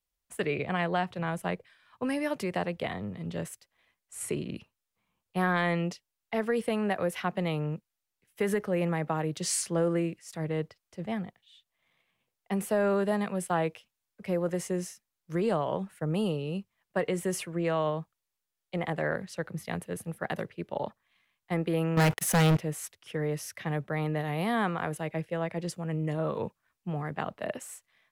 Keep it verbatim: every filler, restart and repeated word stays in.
curiosity. And I left and I was like, well, maybe I'll do that again and just see. And everything that was happening physically in my body just slowly started to vanish. And so then it was like, okay, well, this is real for me, but is this real in other circumstances and for other people? And being like the scientist, curious kind of brain that I am, I was like, I feel like I just want to know more about this.